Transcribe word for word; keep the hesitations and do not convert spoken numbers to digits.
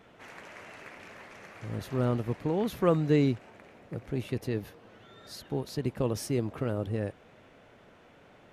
Nice round of applause from the appreciative Sports City Coliseum crowd here